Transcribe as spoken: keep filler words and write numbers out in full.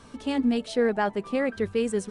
He can't make sure about the character phases